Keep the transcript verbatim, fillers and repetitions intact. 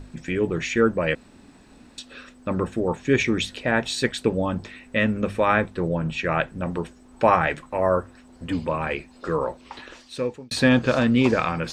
field are shared by a number four, Fisher's Catch, six to one, and the five to one shot, number five, Our Dubai Girl. So from Santa Anita on a